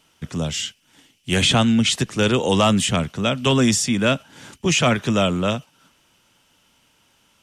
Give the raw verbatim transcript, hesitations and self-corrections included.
şarkılar, yaşanmışlıkları olan şarkılar. Dolayısıyla bu şarkılarla